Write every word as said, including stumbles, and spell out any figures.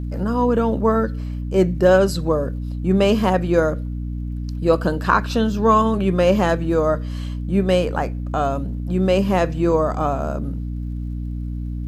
no, it don't work. It does work. You may have your your concoctions wrong. You may have your, you may like, um, you may have your, um,